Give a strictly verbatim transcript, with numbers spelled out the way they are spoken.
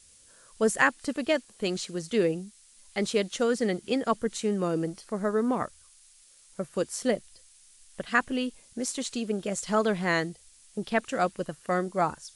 was apt to forget the thing she was doing, and she had chosen an inopportune moment for her remark. Her foot slipped, but happily Mister Stephen Guest held her hand and kept her up with a firm grasp.